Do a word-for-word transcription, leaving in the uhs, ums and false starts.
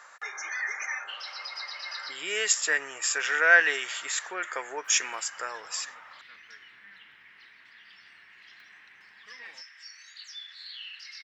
Есть они, сожрали их, и сколько в общем осталось?